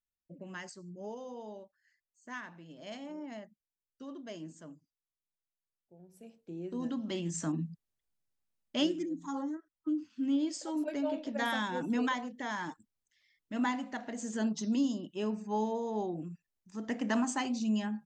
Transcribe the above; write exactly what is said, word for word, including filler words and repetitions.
com mais humor, sabe? É tudo bênção, Com certeza. tudo bênção. Ingrid, Pois. falando Então nisso, foi tenho que bom que conversar com dar. Meu você. marido tá, meu marido tá precisando de mim, eu vou, vou ter que dar uma saidinha.